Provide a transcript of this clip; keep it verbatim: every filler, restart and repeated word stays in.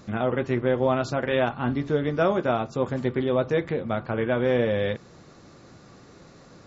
Aurretik begoan azarrea handitu egin dago eta atzo jente pilo batek ba, kalera be